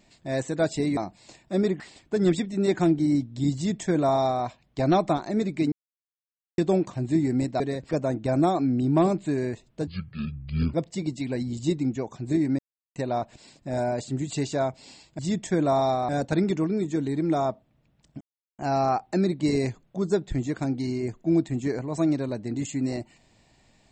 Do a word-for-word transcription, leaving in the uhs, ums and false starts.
세다 제야 아메리카 nhiệm십디네 칸기 기지 퇴라 캐나다 아메리카 동 간주 유메다레 가단 캐나 미만츠 갑지기지라 이지딩조 간주 유메 텔라 심주체샤 지퇴라 다른기 롤링이죠 레림라 아 아메리게 꾸접 튼지 칸기 공우 튼지 로상이라라 덴디슈네